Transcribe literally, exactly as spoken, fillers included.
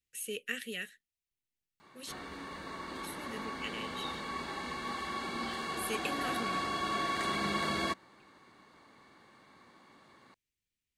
C'est arrière. Oui. Trop de décalage. C'est énorme.